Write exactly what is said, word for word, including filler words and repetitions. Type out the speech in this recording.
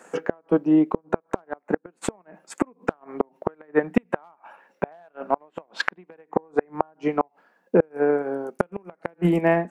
cercato di contattare altre persone sfruttando quella identità per, non lo so, scrivere cose, immagino, eh, per nulla carine